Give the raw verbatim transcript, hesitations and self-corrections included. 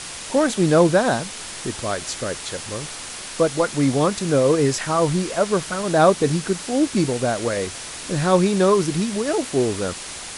"Of course we know that," replied Striped Chipmunk. "But what we want to know is how he ever found out that he could fool people that way, and how he knows that he will fool them."